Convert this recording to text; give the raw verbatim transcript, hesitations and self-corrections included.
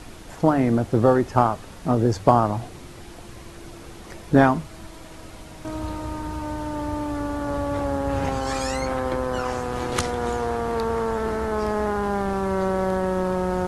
flame at the very top of this bottle. Now,